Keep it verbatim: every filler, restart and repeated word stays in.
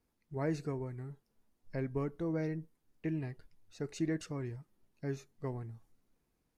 Vice-Governor Alberto Varentilnac succeeded Soria as governor.